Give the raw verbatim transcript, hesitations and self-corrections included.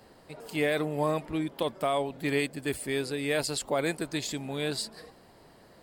que era um amplo e total direito de defesa, e essas quarenta testemunhas